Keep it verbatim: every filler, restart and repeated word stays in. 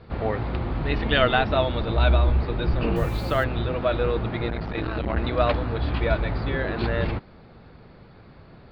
fourth. Basically our last album was a live album, so this one we're starting little by little the beginning stages of our new album, which should be out next year, and then